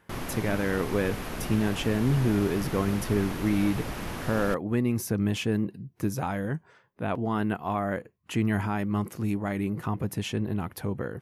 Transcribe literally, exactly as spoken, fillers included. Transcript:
together with Tina Chin, who is going to read her winning submission, Desire, that won our junior high monthly writing competition in October.